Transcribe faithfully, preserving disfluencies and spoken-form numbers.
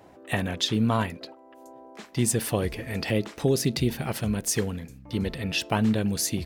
Energy Mind. Diese Folge enthält positive Affirmationen, die mit entspannender Musik